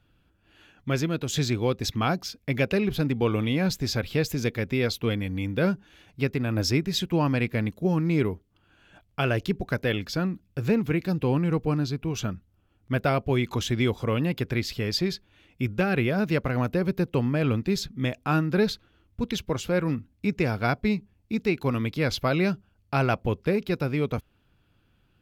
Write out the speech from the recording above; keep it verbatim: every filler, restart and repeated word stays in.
Μαζί με τον σύζυγό της Μαξ εγκατέλειψαν την Πολωνία στις αρχές της δεκαετίας του ενενήντα για την αναζήτηση του αμερικανικού ονείρου. Αλλά εκεί που κατέληξαν δεν βρήκαν το όνειρο που αναζητούσαν. Μετά από είκοσι δύο χρόνια και τρεις σχέσεις, η Ντάρια διαπραγματεύεται το μέλλον της με άντρες που της προσφέρουν είτε αγάπη είτε οικονομική ασφάλεια, αλλά ποτέ και τα δύο ταυτόχρονα.